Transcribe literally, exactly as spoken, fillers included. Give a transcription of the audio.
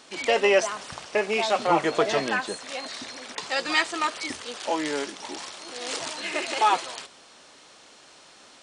I wtedy jest pewniejsza praca. Drugie pociągnięcie. Ja będę miała same odciski. Ojejku.